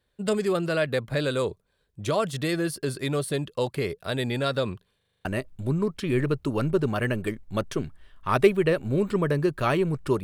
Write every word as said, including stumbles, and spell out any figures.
పంతొమ్మిది వందల డబ్బైలలో George Davis is innocent okay அనే நினாதம் ஆன முன்னூற்று எழுபத்து ஒன்பது மரணங்கள் மற்றும் அதைவிட மூன்று மடங்கு காயமுற்றோர்